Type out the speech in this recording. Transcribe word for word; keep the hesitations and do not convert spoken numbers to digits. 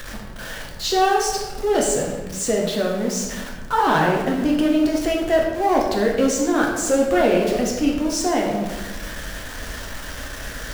"Just listen," said Jonas. "I am beginning to think that Walter is not so brave as people say."